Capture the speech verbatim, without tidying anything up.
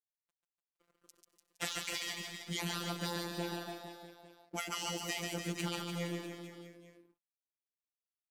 When all things become